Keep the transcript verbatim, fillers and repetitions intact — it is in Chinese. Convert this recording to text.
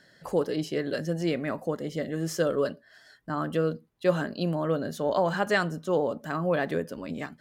扩的一些人，甚至也没有扩的一些人，就是社论，然后就就很阴谋论的说，哦，他这样子做台湾未来就会怎么样。